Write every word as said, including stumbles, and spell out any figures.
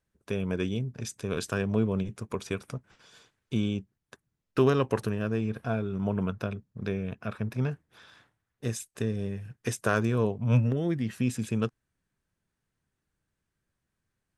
de Medellín. Este estadio muy bonito, por cierto. Y tuve la oportunidad de ir al Monumental de Argentina. Este estadio muy difícil, si no